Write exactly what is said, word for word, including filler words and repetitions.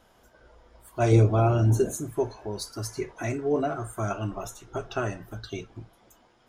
Freie Wahlen setzen voraus, dass die Einwohner erfahren, was die Parteien vertreten.